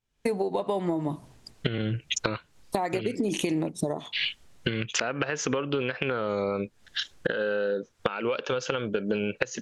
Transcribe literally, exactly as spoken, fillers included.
يبقوا بابا وماما. إمم، صح، إمم. فعجبتني الكلمة بصراحة. إمم، ساعات باحس برضه إن إحنا آآ، مع الوقت مثلًا ب بنحس